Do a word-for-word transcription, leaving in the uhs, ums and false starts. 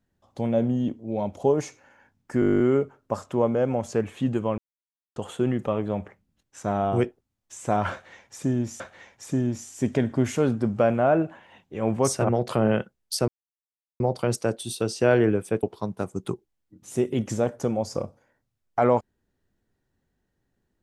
ton ami ou un proche que par toi-même en selfie devant le torse nu, par exemple. Ça, Oui, ça, c'est, c'est, c'est quelque chose de banal et on voit que ça ça, montre un, ça montre un statut social et le fait pour prendre ta photo. c'est exactement ça. Alors,